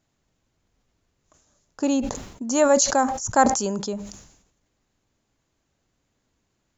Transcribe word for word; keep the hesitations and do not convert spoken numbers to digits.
крид девочка с картинки